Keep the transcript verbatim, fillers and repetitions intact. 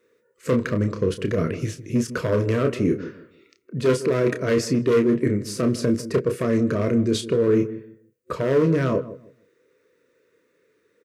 from coming close to God. He's, he's calling out to you. Just like I see David, in some sense, typifying God in this story, calling out